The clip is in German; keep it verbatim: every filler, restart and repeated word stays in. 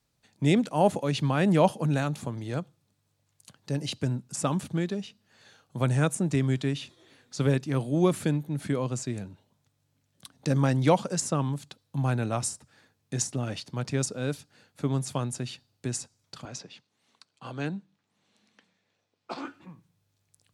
Nehmt auf euch mein Joch und lernt von mir, denn ich bin sanftmütig und von Herzen demütig, so werdet ihr Ruhe finden für eure Seelen. Denn mein Joch ist sanft und meine Last ist leicht. Matthäus elf, fünfundzwanzig bis dreißig. Amen.